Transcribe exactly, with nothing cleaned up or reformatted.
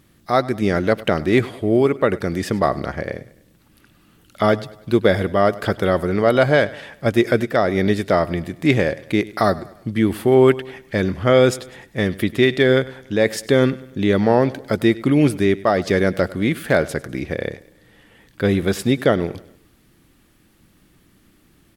ਅੱਗ ਦੀਆਂ ਲਪਟਾਂ ਦੇ ਹੋਰ ਭੜਕਣ ਦੀ ਸੰਭਾਵਨਾ ਹੈ। ਅੱਜ ਦੁਪਹਿਰ ਬਾਅਦ ਖਤਰਾ ਵਧਣ ਵਾਲਾ ਹੈ ਅਤੇ ਅਧਿਕਾਰੀਆਂ ਨੇ ਚੇਤਾਵਨੀ ਦਿੱਤੀ ਹੈ ਕਿ ਅੱਗ ਬਿਊਫੋਰਟ, ਐਲਮਹਰਸਟ, ਐਂਫੀਥੀਏਟਰ, ਲੈਕਸਟਨ, ਲੀਅਰਮੌਂਟ ਅਤੇ ਕਲੂਜ਼ ਦੇ ਭਾਈਚਾਰਿਆਂ ਤੱਕ ਵੀ ਫੈਲ ਸਕਦੀ ਹੈ। ਕਈ ਵਸਨੀਕਾਂ ਨੂੰ